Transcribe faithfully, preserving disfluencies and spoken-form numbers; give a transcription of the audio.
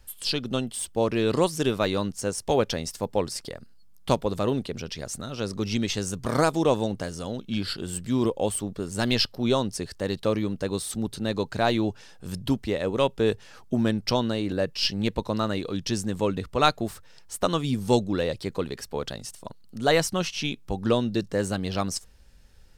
rozstrzygnąć spory rozrywające społeczeństwo polskie. To pod warunkiem, rzecz jasna, że zgodzimy się z brawurową tezą, iż zbiór osób zamieszkujących terytorium tego smutnego kraju w dupie Europy, umęczonej, lecz niepokonanej ojczyzny wolnych Polaków, stanowi w ogóle jakiekolwiek społeczeństwo. Dla jasności, poglądy te zamierzam